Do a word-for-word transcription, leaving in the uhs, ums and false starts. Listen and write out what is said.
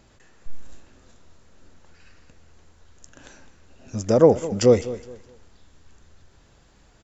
здоров джой